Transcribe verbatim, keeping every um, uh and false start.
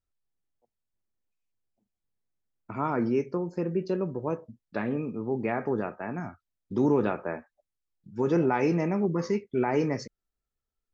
हाँ, ये तो फिर भी चलो बहुत टाइम वो गैप हो जाता है ना, दूर हो जाता है। वो जो लाइन है ना, वो बस एक लाइन है।